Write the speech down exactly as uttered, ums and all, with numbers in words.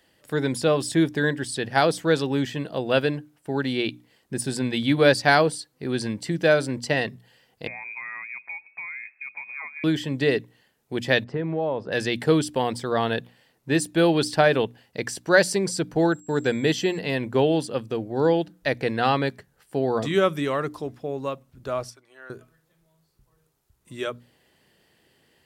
for themselves, too, if they're interested. House Resolution eleven forty-eight. This was in the U S House. It was in two thousand ten. And the resolution did, which had Tim Walz as a co-sponsor on it. This bill was titled, Expressing Support for the Mission and Goals of the World Economic Forum. Do you have the article pulled up, Dawson, here? Yep.